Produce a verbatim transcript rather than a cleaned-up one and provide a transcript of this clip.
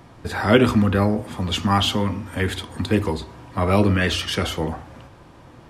het huidige model van de Smart Zone heeft ontwikkeld, maar wel de meest succesvolle.